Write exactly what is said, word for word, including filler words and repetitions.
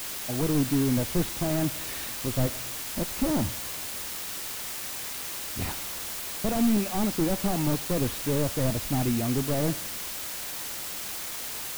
And what do we do? And the first plan was like, let's kill him. Yeah. But I mean, honestly, that's how most brothers feel if they have a snotty younger brother.